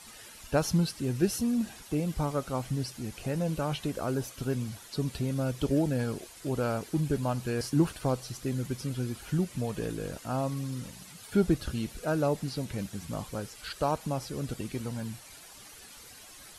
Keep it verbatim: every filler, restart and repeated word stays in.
Das müsst ihr wissen, den Paragraph müsst ihr kennen, da steht alles drin zum Thema Drohne oder unbemannte Luftfahrtsysteme bzw. Flugmodelle, ähm, für Betrieb, Erlaubnis und Kenntnisnachweis, Startmasse und Regelungen.